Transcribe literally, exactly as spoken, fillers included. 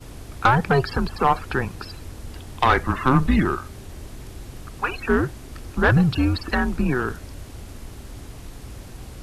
I'd like some soft drinks. I prefer beer. Waiter, lemon juice and beer.